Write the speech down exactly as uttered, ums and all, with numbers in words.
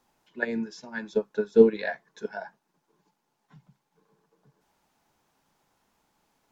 explain the signs of the zodiac to her.